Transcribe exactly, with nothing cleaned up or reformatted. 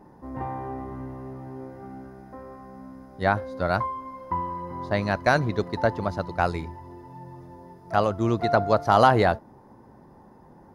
Ya, saudara, saya ingatkan hidup kita cuma satu kali. Kalau dulu kita buat salah ya